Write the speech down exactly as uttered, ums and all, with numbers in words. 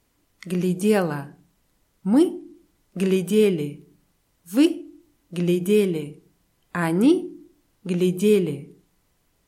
Глядела. Мы глядели. Вы глядели. Они глядели.